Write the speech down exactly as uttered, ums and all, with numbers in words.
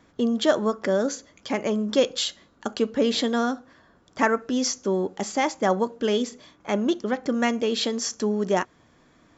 Injured workers can engage occupational therapists to assess their workplace and make recommendations to their